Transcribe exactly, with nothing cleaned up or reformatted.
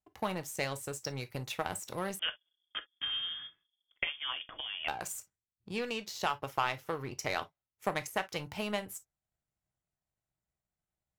point of sale system you can trust, or is yes, you need Shopify for retail. From accepting payments